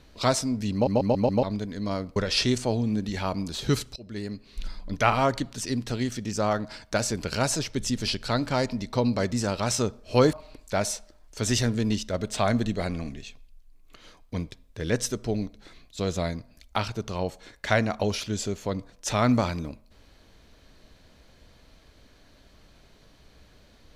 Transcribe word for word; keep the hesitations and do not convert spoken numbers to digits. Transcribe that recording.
Rassen wie Mob, Mob, Mob, Mob haben dann immer, oder Schäferhunde, die haben das Hüftproblem. Und da gibt es eben Tarife, die sagen, das sind rassespezifische Krankheiten, die kommen bei dieser Rasse häufig. Das versichern wir nicht, da bezahlen wir die Behandlung nicht. Und der letzte Punkt soll sein, achte darauf, keine Ausschlüsse von Zahnbehandlung.